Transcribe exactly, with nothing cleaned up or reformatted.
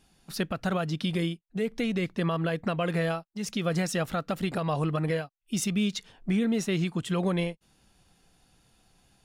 उससे पत्थरबाजी की गई। देखते ही देखते मामला इतना बढ़ गया जिसकी वजह से अफरा तफरी का माहौल बन गया। इसी बीच भीड़ में से ही कुछ लोगों ने